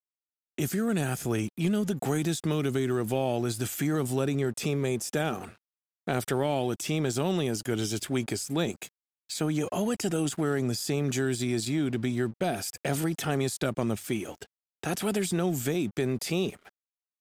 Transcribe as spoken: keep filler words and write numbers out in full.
If you're an athlete, you know the greatest motivator of all is the fear of letting your teammates down. After all, a team is only as good as its weakest link, so you owe it to those wearing the same jersey as you to be your best every time you step on the field. That's why there's no vape in team.